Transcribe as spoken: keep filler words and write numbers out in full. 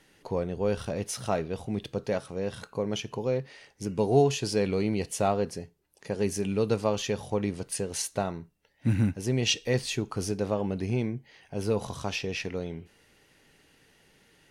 אני רואה איך העץ חי ואיך הוא מתפתח ואיך כל מה שקורה, זה ברור שזה אלוהים יצר את זה. כי הרי זה לא דבר שיכול להיווצר סתם. Mm-hmm. אז אם יש עץ שהוא כזה דבר מדהים, אז זו הוכחה שיש אלוהים.